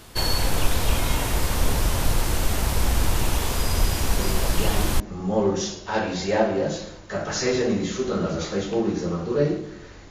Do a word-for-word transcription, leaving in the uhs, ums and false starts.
Hi ha molts avis i àvies que passegen i disfruten dels espais públics de Martorell